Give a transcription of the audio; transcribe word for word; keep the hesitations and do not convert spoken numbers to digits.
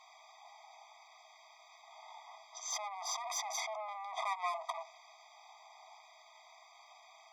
Сцены секса в фильме «Нимфоманка».